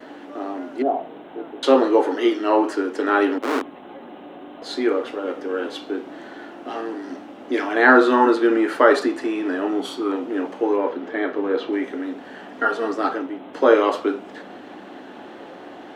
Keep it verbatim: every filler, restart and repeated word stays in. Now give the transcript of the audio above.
Um, yeah, suddenly go from eight and oh to, to not even Seahawks right up their ass. But, um, you know, and Arizona's going to be a feisty team. They almost, uh, you know, pulled it off in Tampa last week. I mean, Arizona's not going to be playoffs, but